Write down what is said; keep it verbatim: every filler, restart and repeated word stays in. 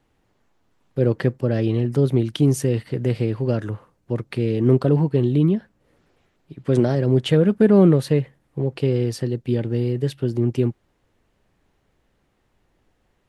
pero que por ahí en el dos mil quince dejé, dejé de jugarlo, porque nunca lo jugué en línea y pues nada, era muy chévere, pero no sé, como que se le pierde después de un tiempo.